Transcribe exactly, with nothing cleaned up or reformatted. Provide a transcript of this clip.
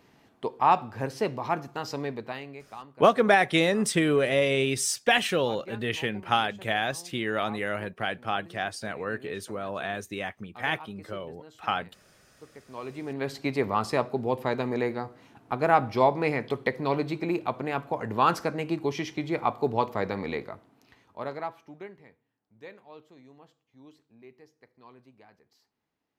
तो आप घर से बाहर जितना समय बिताएंगे काम Welcome back into a special edition podcast here on the Arrowhead Pride Podcast Network as well as the Acme Packing Co. podcast. तो टेक्नोलॉजी में इन्वेस्ट कीजिए, वहाँ से आपको बहुत फ़ायदा मिलेगा. अगर आप जॉब में हैं तो टेक्नोलॉजिकली अपने आप को एडवांस करने की कोशिश कीजिए, आपको बहुत फ़ायदा मिलेगा. और अगर आप स्टूडेंट हैं then also you must use latest technology gadgets.